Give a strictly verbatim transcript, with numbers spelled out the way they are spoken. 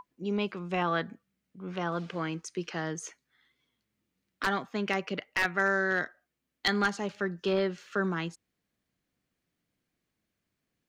you make valid, valid points because I don't think I could ever, unless I forgive for myself,